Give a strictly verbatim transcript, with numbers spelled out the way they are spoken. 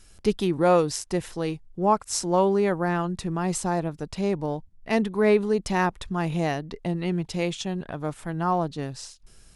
Dickie rose stiffly, walked slowly around to my side of the table, and gravely tapped my head in imitation of a phrenologist.